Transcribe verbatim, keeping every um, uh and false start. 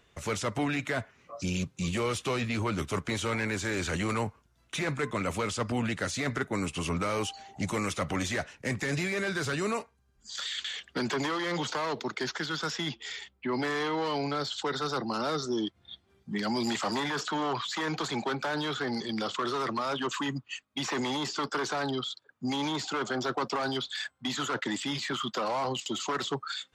fuerza pública, y, y yo estoy, dijo el doctor Pinzón en ese desayuno, siempre con la fuerza pública, siempre con nuestros soldados y con nuestra policía. ¿Entendí bien el desayuno? Lo entendió bien, Gustavo, porque es que eso es así. Yo me debo a unas Fuerzas Armadas de, digamos, mi familia estuvo ciento cincuenta años en, en las Fuerzas Armadas. Yo fui viceministro tres años, ministro de Defensa cuatro años, vi su sacrificio, su trabajo, su esfuerzo,